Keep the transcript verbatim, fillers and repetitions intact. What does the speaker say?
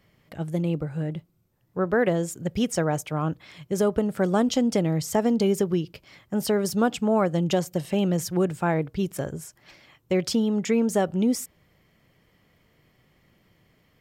of the neighborhood. Roberta's, the pizza restaurant, is open for lunch and dinner seven days a week and serves much more than just the famous wood-fired pizzas. Their team dreams up new